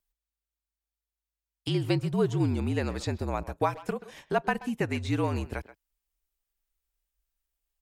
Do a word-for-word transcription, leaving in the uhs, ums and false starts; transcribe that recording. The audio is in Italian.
Il ventidue giugno millenovecentonovantaquattro la partita dei gironi tra